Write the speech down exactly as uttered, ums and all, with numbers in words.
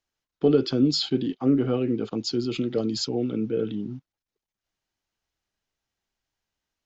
Bulletins für die Angehörigen der französischen Garnison in Berlin.